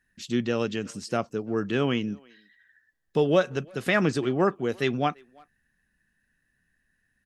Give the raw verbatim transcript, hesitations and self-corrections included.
due diligence and stuff that we're doing. But what the, the families that we work with, they want